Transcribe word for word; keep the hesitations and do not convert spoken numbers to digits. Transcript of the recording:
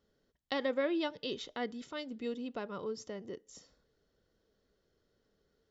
At a very young age I defined beauty by my own standards